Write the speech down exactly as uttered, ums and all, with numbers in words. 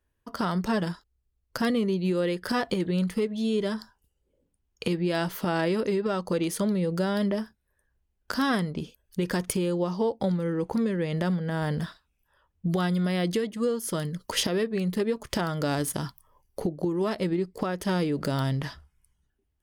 Kampala kandi niryoreka ebintu ebyira ebyafaayo ebi bakoreise omu Uganda kandi rikateehwaho omuri rukumi rwenda munaana bwanyuma ya George Wilson kushaba ebintu eby'okutangaaza kugurwa ebirikukwata aha Uganda.